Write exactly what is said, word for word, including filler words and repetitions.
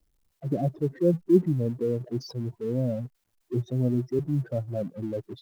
اگه اطرافیام ببینن دارم قصه می‌خورم، احتمال زیاد می‌فهمن علتش چیه.